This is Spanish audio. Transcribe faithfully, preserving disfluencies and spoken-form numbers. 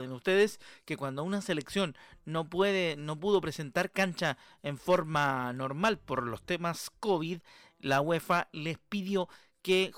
ustedes que cuando una selección no puede, no pudo presentar cancha en forma normal por los temas COVID, la UEFA les pidió que